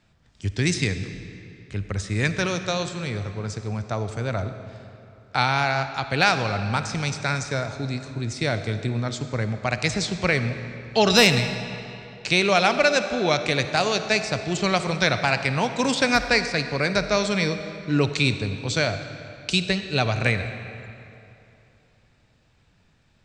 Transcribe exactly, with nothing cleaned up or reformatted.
Yo estoy diciendo que el presidente de los Estados Unidos, recuérdense que es un Estado federal, ha apelado a la máxima instancia judicial, que es el Tribunal Supremo, para que ese Supremo ordene que los alambres de púa que el Estado de Texas puso en la frontera para que no crucen a Texas y por ende a Estados Unidos, lo quiten. O sea, quiten la barrera.